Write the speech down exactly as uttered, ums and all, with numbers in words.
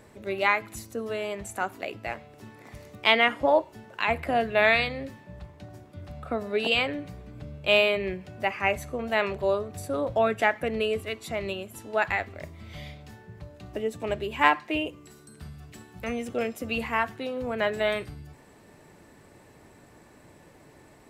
react to it and stuff like that. And I hope I could learn Korean in the high school that I'm going to, or Japanese or Chinese, whatever. I just want to be happy. I'm just going to be happy when I learn